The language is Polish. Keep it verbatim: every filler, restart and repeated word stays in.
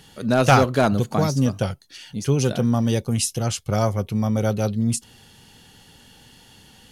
nazwy tak, organów dokładnie państwa. Tak. Tu, że tak. tam mamy jakąś straż prawa, tu mamy Radę Administracji.